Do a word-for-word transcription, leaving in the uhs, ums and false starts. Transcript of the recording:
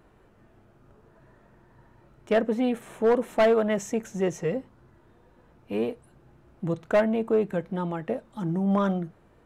ત્યાર પછી four five અને સિક્સ જે છે એ ભૂતકાળની કોઈ ઘટના માટે અનુમાન